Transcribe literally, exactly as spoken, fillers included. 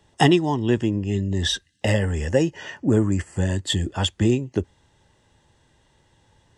Anyone living in this area, they were referred to as being the